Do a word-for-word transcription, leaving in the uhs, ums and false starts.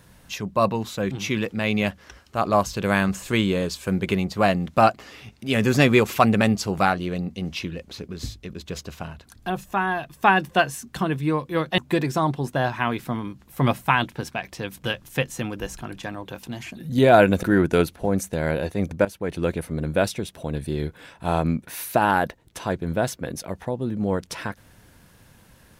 bubble, so mm. Tulip Mania. That lasted around three years from beginning to end. But, you know, there was no real fundamental value in, in tulips. It was it was just a fad. A fa- fad that's kind of your, your good examples there, Howie, from, from a fad perspective that fits in with this kind of general definition. Yeah, I agree with those points there. I think the best way to look at it from an investor's point of view, um, fad-type investments are probably more tactical.